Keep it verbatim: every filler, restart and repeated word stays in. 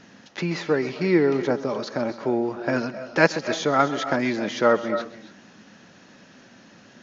piece right here, which I thought was kind of cool. Has, that's just the sharp. I'm just kind of using the sharpening